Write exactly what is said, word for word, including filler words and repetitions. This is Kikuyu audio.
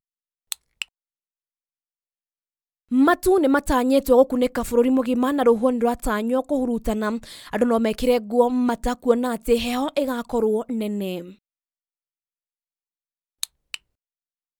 Matu nĩ matanyĩtwo gũkunĩka bũrũri mũgima na rũhuho nĩ rwatanywo kũhurutana. Andũ no mekĩre nguo mata kuona atĩ heho ĩgakorwo nene.